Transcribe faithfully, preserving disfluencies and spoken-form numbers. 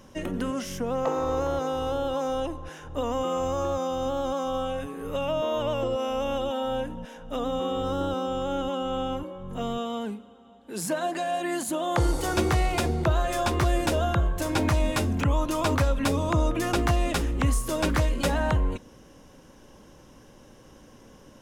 душой. Ой, ой, ой, ой. За горизонтами поем мы нотами, друг друга влюблены, есть только я.